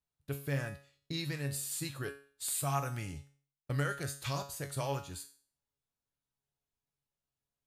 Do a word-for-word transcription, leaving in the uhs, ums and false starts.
defend, even in secret, sodomy. America's top sexologists